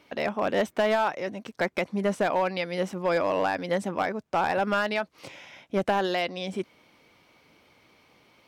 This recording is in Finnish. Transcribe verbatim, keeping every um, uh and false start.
A D H D:stä ja jotenkin kaikkea, että mitä se on ja mitä se voi olla ja miten se vaikuttaa elämään ja, ja tälleen, niin sitten